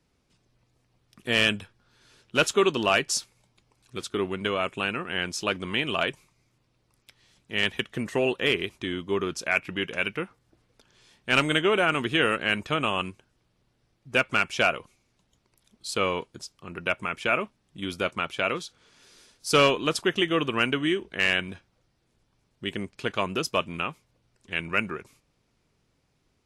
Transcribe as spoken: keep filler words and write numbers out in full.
And let's go to the lights. Let's go to Window Outliner and select the main light and hit Control A to go to its attribute editor. And I'm going to go down over here and turn on Depth Map Shadow. So it's under Depth Map Shadow. Use Depth Map Shadows. So let's quickly go to the render view, and we can click on this button now and render it.